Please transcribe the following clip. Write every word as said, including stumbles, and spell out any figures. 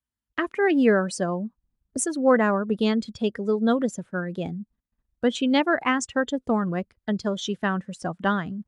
After a year or so, Missus Wardour began to take a little notice of her again, but she never asked her to Thornwick until she found herself dying.